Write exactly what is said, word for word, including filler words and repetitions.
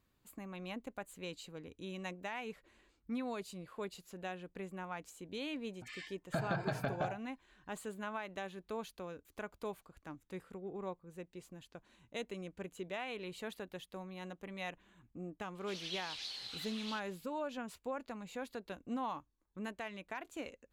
моменты подсвечивали. И иногда их не очень хочется даже признавать в себе, видеть какие-то слабые стороны, осознавать даже то, что в трактовках, там, в твоих уроках записано, что это не про тебя или еще что-то, что у меня, например, там вроде я занимаюсь зожем, спортом, еще что-то, но в натальной карте